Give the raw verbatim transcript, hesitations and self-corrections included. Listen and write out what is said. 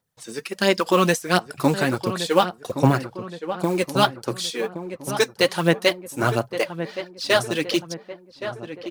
続けたいところですが、今回の特集はここまで。今月は特集、作って食べてつながって、シェアするキッチン。